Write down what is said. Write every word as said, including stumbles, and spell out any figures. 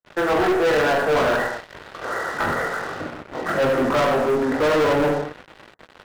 There's a leak there in that corner. As you probably saw,